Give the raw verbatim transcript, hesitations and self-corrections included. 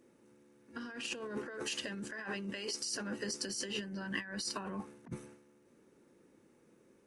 Aristotle reproached him for having based some of his decisions on Aristotle.